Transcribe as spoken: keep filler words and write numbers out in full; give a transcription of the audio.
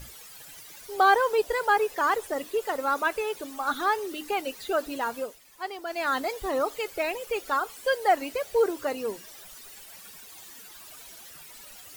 મારો મિત્ર મારી કાર સરખી કરવા માટે એક મહાન મિકેનિક શોધી લાવ્યો અને મને આનંદ થયો કે તેણે તે કામ સુંદર રીતે પૂરું કર્યું.